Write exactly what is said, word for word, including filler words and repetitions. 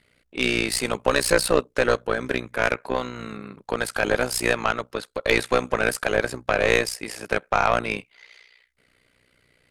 Y si no pones eso, te lo pueden brincar con, con escaleras así de mano, pues pu- ellos pueden poner escaleras en paredes y se trepaban y